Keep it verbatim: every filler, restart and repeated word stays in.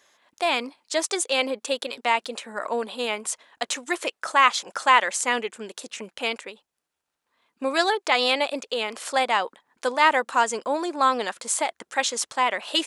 Then, just as Anne had taken it back into her own hands, a terrific clash and clatter sounded from the kitchen pantry. Marilla, Diana, and Anne fled out, the latter pausing only long enough to set the precious platter